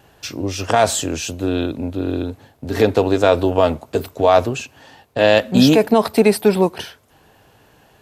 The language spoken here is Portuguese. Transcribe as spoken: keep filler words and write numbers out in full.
os rácios de, de, de rentabilidade do banco adequados. Uh, Mas e... que é que não retira isso dos lucros?